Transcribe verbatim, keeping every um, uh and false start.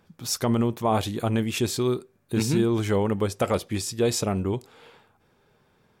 s kamennou tváří a nevíš, jestli, jestli mm-hmm. lžou, nebo jestli takhle, spíš si dělají srandu.